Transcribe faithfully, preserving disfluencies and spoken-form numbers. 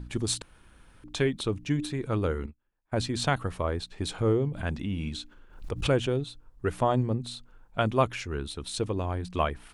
to the states of duty alone, as he sacrificed his home and ease, the pleasures, refinements, and luxuries of civilized life.